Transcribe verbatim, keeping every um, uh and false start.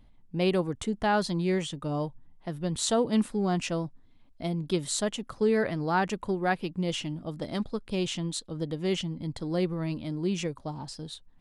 made over two thousand years ago, have been so influential and give such a clear and logical recognition of the implications of the division into laboring and leisure classes